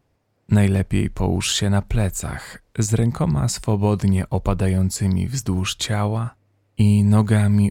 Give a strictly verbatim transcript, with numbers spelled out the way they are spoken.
Najlepiej połóż się na plecach, z rękoma swobodnie opadającymi wzdłuż ciała i nogami